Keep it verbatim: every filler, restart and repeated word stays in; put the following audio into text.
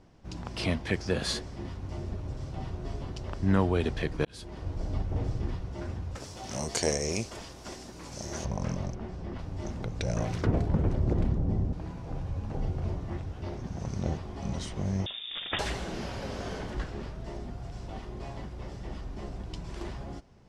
Can't pick this. No way to pick this. Okay. Um, go down. No, this way.